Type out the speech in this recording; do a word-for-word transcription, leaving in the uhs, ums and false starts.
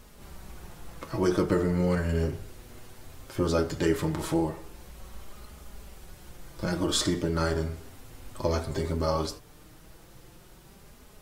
I wake up every morning and it feels like the day from before. Then I go to sleep at night and all I can think about is